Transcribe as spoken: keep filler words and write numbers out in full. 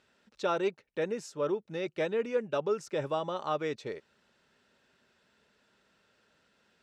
ઔપચારિક ટેનિસ સ્વરૂપને Canadian doubles કહેવામાં આવે છે.